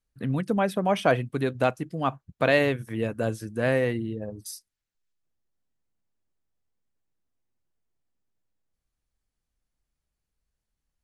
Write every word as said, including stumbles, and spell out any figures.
Tem muito mais para mostrar. A gente podia dar tipo uma prévia das ideias.